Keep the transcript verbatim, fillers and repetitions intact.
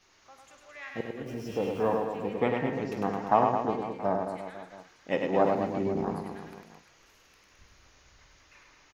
This is the draw. The question is not how to uh, at what we do now.